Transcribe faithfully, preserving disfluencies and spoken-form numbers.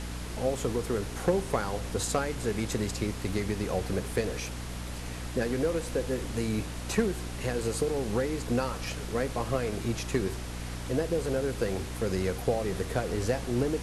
also go through and profile the sides of each of these teeth to give you the ultimate finish. Now you'll notice that the, the tooth has this little raised notch right behind each tooth, and that does another thing for the uh, quality of the cut, is that limits